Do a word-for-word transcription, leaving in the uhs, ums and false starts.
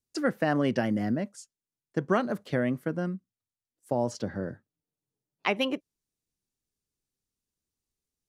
As for family dynamics, the brunt of caring for them falls to her. I think it's